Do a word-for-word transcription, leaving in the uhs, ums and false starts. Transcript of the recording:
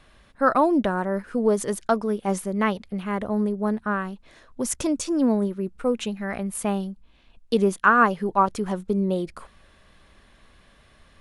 Her own daughter, who was as ugly as the night and had only one eye, was continually reproaching her and saying, "It is I who ought to have been made queen."